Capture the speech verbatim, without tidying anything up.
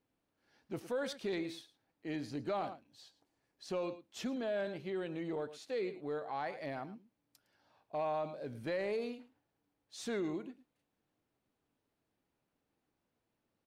The first case is the guns. So two men here in New York State, where I am, um, they sued